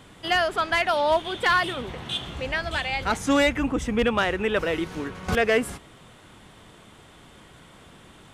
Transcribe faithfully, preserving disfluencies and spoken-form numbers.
സ്വന്തമായിട്ട് ഓവുചാലും ഉണ്ട്. പിന്നെ ഒന്ന് പറയാം, അസൂയക്കും കുശുമ്പിനും മരുന്നില്ല ബ്ലഡി പൂൾ. ഗൈസ്